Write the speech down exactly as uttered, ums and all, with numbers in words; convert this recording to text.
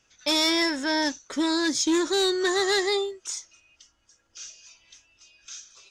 ever cross your mind?